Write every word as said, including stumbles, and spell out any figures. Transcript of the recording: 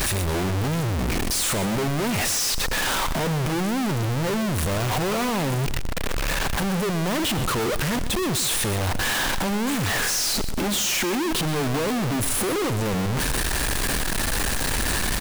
winds from the west are blowing over Hawaii, and the magical atmosphere, alas, is shrinking away before them.